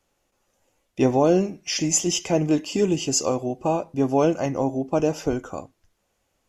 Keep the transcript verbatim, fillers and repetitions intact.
Wir wollen schließlich kein willkürliches Europa, wir wollen ein Europa der Völker.